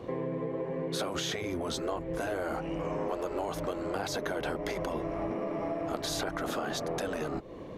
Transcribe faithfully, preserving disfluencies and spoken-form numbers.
So she was not there when the Northmen massacred her people and sacrificed Dillion.